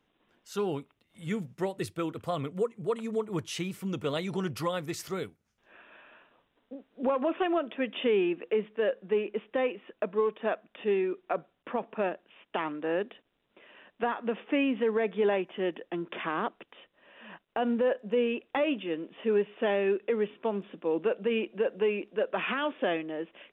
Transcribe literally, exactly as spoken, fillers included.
So you've brought this bill to Parliament. What, what do you want to achieve from the bill? Are you going to drive this through? Well, what I want to achieve is that the estates are brought up to a proper standard, that the fees are regulated and capped, and that the agents who are so irresponsible, that the that the that the house owners